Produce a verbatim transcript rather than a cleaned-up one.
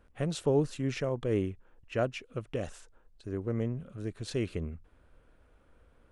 Henceforth you shall be judge of death to the women of the Kosekin.